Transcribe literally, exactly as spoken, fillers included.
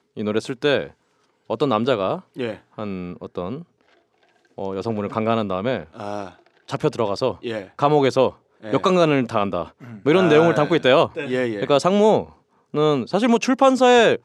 이 노래 쓸 때 어떤 남자가 예. 한 어떤 어, 여성분을 강간한 다음에 아. 잡혀 들어가서 예. 감옥에서 예. 역강간을 당한다. 뭐 이런 아. 내용을 담고 있대요. 예, 예. 그러니까 상무는 사실 뭐 출판사에